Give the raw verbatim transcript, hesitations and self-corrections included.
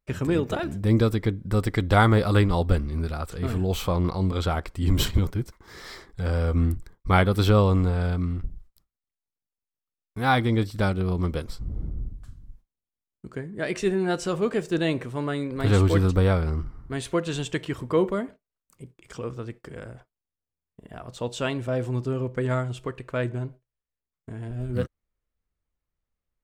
gemiddeld uit. Ik denk dat ik, er, dat ik er daarmee alleen al ben, inderdaad. Even oh, ja. los van andere zaken die je misschien nog doet. Um, maar dat is wel een... Um, ja, ik denk dat je daar er wel mee bent. Oké. Okay. Ja, ik zit inderdaad zelf ook even te denken van mijn, mijn ja, sport. Hoe zit dat bij jou dan? Mijn sport is een stukje goedkoper. Ik, ik geloof dat ik... Uh, ja, wat zal het zijn? vijfhonderd euro per jaar aan sporten kwijt ben. Uh,